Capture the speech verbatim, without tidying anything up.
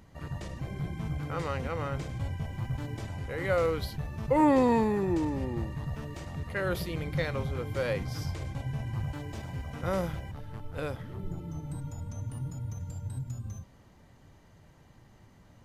Come on, come on. There he goes. Ooh! Kerosene and candles to the face. Uh, uh.